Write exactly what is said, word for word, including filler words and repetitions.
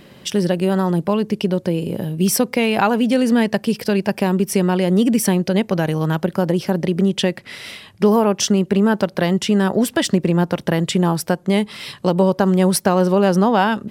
Šli z regionálnej politiky do tej vysokej, ale videli sme aj takých, ktorí také ambície mali a nikdy sa im to nepodarilo. Napríklad Richard Rybníček, dlhoročný primátor Trenčína, úspešný primátor Trenčína ostatne, lebo ho tam neustále zvolia znova.